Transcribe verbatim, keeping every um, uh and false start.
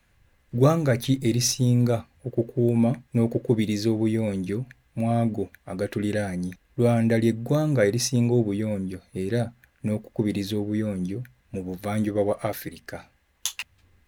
Ggwanga ki erisinga okukuuma n'okukubiriza obuyonjo mu ago agatuliraanye? Rwanda ly'eggwanga erisinga obuyonjo era n'okukubiriza obuyonjo mu buvanjuba bwa Africa.